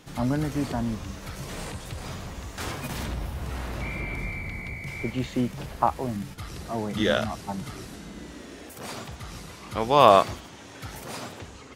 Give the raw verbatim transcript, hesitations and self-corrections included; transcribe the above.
I'm gonna do Danny. Did you see Catelyn? Oh wait, yeah. Not Danny. Oh what?